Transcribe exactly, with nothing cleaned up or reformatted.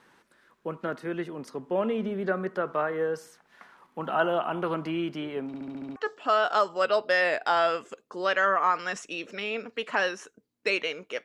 Und natürlich unsere Bonnie, die wieder mit dabei ist. Und alle anderen, die, die im... To put a little bit of glitter on this evening because they didn't give